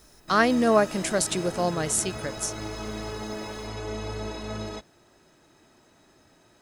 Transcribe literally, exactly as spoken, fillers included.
I know I can trust you with all my secrets.